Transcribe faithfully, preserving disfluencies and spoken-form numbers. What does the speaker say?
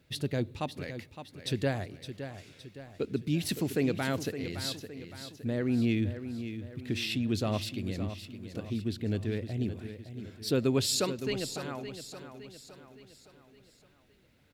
to go public today. But the beautiful thing about it is Mary knew because she was asking him that he was going to do it anyway. So there was something about